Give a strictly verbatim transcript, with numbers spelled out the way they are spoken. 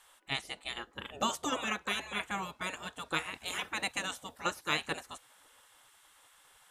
कैसे किया जाता है। दोस्तों हमारा काइनमास्टर ओपन हो चुका है। यहाँ पे देखिए दोस्तों प्लस का आइकन, इसको